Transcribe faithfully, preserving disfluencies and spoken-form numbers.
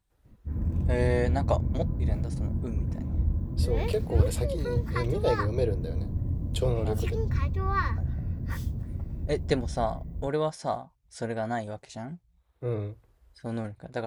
えー、なんか持ってるんだその運みたいな。そう、結構俺先に未来が読めるんだよね、超能力で。え、でもさ、俺はさそれがないわけじゃん。うん。その能力だか